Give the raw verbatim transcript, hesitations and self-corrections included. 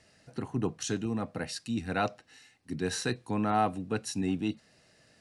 trochu dopředu na Pražský hrad, kde se koná vůbec největší